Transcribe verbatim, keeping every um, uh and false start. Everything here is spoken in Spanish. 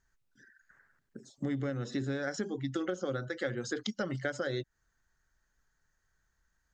Es muy bueno. Sí, se- hace poquito un restaurante que abrió cerquita a mi casa,